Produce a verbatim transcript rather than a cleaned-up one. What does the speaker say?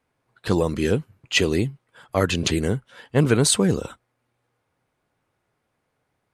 Colombia, Chile, Argentina, and Venezuela.